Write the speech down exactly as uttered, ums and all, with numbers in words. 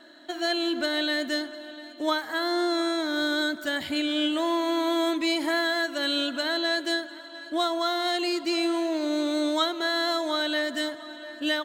هذا البلد وأنت حل بهذا البلد ووالد